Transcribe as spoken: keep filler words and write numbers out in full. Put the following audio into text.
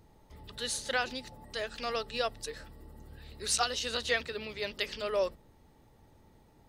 Bo to jest strażnik technologii obcych. Już ale się zaciąłem, kiedy mówiłem technologii.